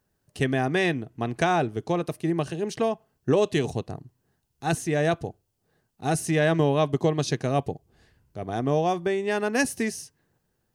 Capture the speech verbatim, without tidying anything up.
כמאמן, מנכ"ל וכל התפקידים האחרים שלו, לא הותיר חותם. אסי היה פה. אסי היה מעורב בכל מה שקרה פה. גם היה מעורב בעניין הנסטיס,